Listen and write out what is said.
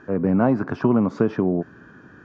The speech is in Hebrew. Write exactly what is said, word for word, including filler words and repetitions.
בעיניי זה קשור לנושא שהוא